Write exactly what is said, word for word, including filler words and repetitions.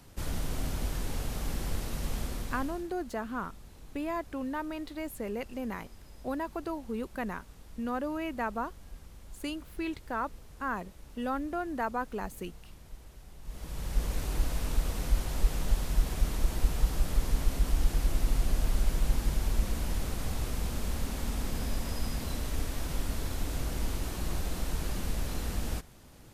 ᱟᱱᱚᱱᱫᱚ ᱡᱟᱦᱟᱸ ᱯᱮᱭᱟ ᱴᱩᱨᱱᱟᱢᱮᱱᱴ ᱨᱮ ᱥᱮᱞᱮᱫ ᱞᱮᱱᱟᱭ ᱚᱱᱟ ᱠᱚᱫᱚ ᱦᱩᱭᱩᱜ ᱠᱟᱱᱟ ᱱᱚᱨᱳᱭᱮ ᱫᱟᱵᱟ, ᱥᱤᱸᱠᱯᱷᱤᱞᱰ ᱠᱟᱯ ᱟᱨ ᱞᱚᱱᱰᱚᱱ ᱫᱟᱵᱟ ᱠᱞᱟᱥᱤᱠ ᱾